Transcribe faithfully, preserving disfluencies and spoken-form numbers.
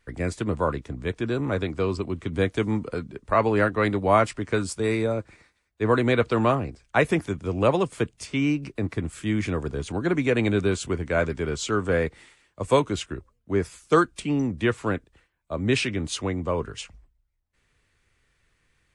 against him have already convicted him. I think those that would convict him uh, probably aren't going to watch because they, uh, they've already made up their mind. I think that the level of fatigue and confusion over this, and we're going to be getting into this with a guy that did a survey, a focus group, with thirteen different uh, Michigan swing voters.